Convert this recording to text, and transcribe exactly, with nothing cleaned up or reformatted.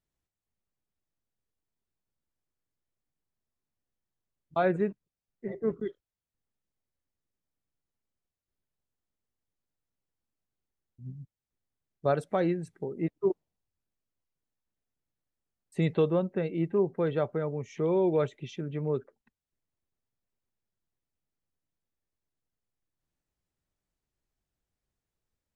Mas e, e tu, vários países, pô. E tu, sim, todo ano tem. E tu foi, já foi em algum show? Gosta de que estilo de música?